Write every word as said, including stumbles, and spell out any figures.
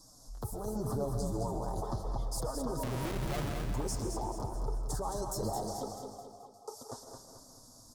Flame growth your way, starting with the new Brisket app. Try it today.